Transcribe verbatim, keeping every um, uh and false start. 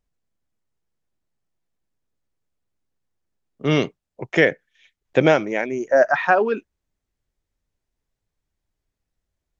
امم. اوكي. تمام، يعني آه، احاول.